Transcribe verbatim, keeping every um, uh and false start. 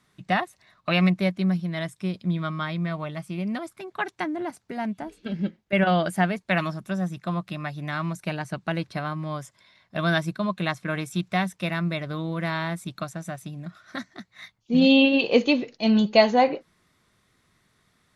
Obviamente ya te imaginarás que mi mamá y mi abuela así de, no estén cortando las plantas, pero, ¿sabes? Pero nosotros así como que imaginábamos que a la sopa le echábamos, eh, bueno, así como que las florecitas que eran verduras y cosas así, ¿no? Sí, es que en mi casa